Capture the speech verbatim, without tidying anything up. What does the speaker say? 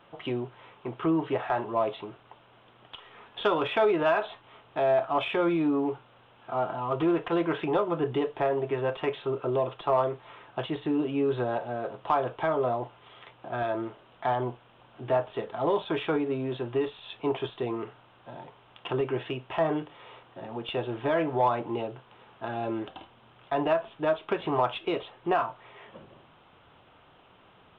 help you improve your handwriting. So I'll show you that. Uh, I'll show you, uh, I'll do the calligraphy not with a dip pen because that takes a, a lot of time. I just do use a, a Pilot Parallel, um, and that's it. I'll also show you the use of this interesting uh, calligraphy pen, uh, which has a very wide nib, um, and that's that's pretty much it. Now,